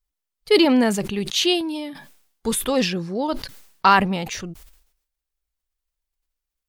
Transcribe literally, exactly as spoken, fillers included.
Тюремное заключение, пустой живот, армия чуд...